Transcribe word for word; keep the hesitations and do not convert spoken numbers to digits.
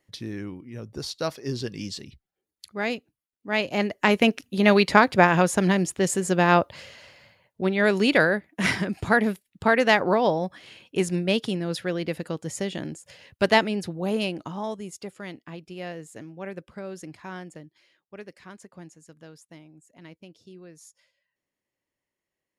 to, you know, this stuff isn't easy. Right. Right. And I think, you know, we talked about how sometimes this is about when you're a leader, part of part of that role is making those really difficult decisions. But that means weighing all these different ideas and what are the pros and cons and what are the consequences of those things. And I think he was